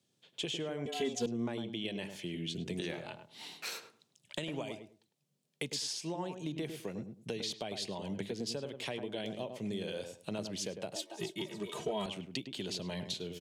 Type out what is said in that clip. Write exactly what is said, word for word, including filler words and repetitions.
Just your own kids and maybe your nephews and things yeah. like that. Anyway, it's slightly different, the space line, because instead of a cable going up from the Earth, and as we said, that's it, it requires ridiculous amounts of